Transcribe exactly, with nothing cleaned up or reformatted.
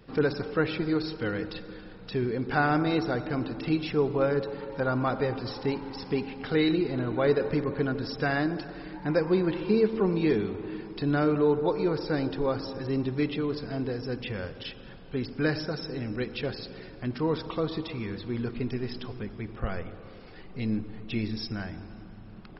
Fill us afresh with your Spirit to empower me as I come to teach your word, that I might be able to speak clearly in a way that people can understand, and that we would hear from you to know, Lord, what you are saying to us as individuals and as a church. Please bless us and enrich us and draw us closer to you as we look into this topic, we pray. In Jesus' name.